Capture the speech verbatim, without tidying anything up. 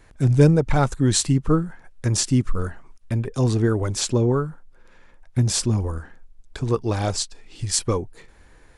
And then the path grew steeper and steeper, and Elzevir went slower and slower, till at last he spoke.